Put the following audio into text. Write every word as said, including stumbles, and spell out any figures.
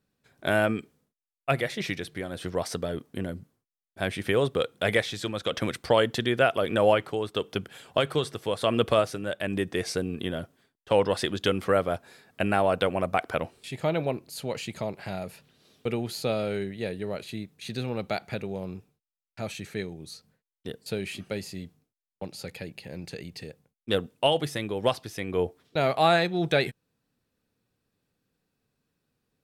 Um, I guess she should just be honest with Ross about, you know, how she feels, but I guess she's almost got too much pride to do that. Like, no, I caused up the, I caused the fuss. I'm the person that ended this and, you know, told Ross it was done forever, and now I don't want to backpedal. She kind of wants what she can't have, but also, yeah, you're right. She she doesn't want to backpedal on how she feels. Yeah. So she basically wants her cake and to eat it. Yeah, I'll be single. Ross be single. No, I will date.